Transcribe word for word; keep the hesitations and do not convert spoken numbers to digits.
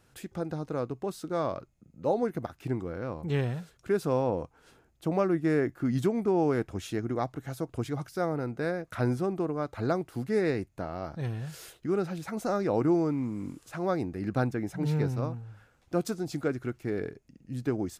투입한다 하더라도 버스가 너무 이렇게 막히는 거예요. 예. 그래서 정말로 이게 그 이 정도의 도시에 그리고 앞으로 계속 도시가 확장하는데 간선도로가 달랑 두 개 있다. 예. 이거는 사실 상상하기 어려운 상황인데 일반적인 상식에서. 음. 근데 어쨌든 지금까지 그렇게 유지되고 있,